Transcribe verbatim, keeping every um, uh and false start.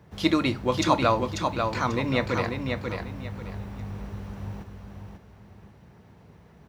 คิดดูดิเวิร์กช็อปเราเวิร์กช็อปเราทำเล่นเนียบกว่าเนี้ยเล่นเนียบกว่าเนี้ย